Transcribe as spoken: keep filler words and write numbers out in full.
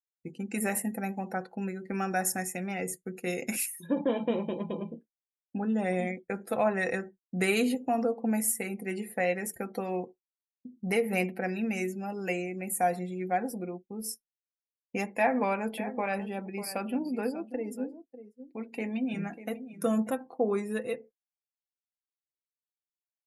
E quem quisesse entrar em contato comigo que mandasse um SMS, porque mulher, eu tô olha, eu desde quando eu comecei entrei de férias que eu tô devendo pra mim mesma ler mensagens de vários grupos, e até agora eu tive coragem de abrir só de uns dois ou três, viu. Porque menina, é tanta coisa, e